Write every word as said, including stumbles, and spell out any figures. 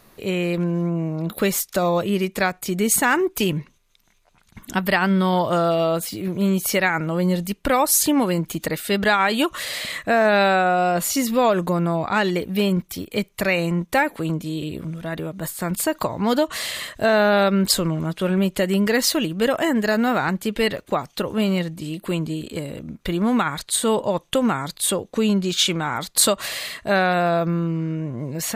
E, um, questo, i ritratti dei santi avranno uh, inizieranno venerdì prossimo ventitré febbraio, uh, si svolgono alle venti e trenta, quindi un orario abbastanza comodo, uh, sono naturalmente ad ingresso libero e andranno avanti per quattro venerdì, quindi eh, primo marzo, otto marzo, quindici marzo. Uh,